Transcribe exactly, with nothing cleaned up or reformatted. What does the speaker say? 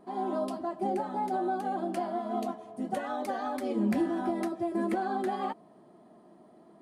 Para que no te enamores, tú down, down,